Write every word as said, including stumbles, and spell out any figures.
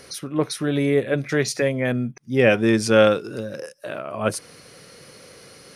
It looks really interesting, and yeah, there's a. Uh, uh, I